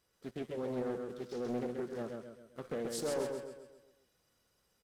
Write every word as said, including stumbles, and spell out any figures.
Do people in your particular meeting group know? Okay, so